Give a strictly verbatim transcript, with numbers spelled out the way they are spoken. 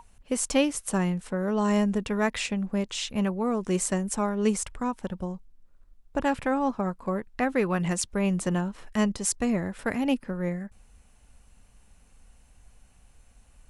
His tastes, I infer, lie in the direction which, in a worldly sense, are least profitable. But after all, Harcourt, everyone has brains enough, and to spare, for any career.